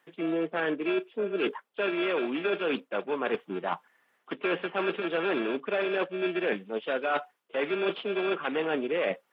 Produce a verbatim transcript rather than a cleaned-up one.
할 수 있는 사안들이 충분히 탁자 위에 올려져 있다고 말했습니다. 구테레스 사무총장은 우크라이나 국민들을 러시아가 대규모 침공을 감행한 이래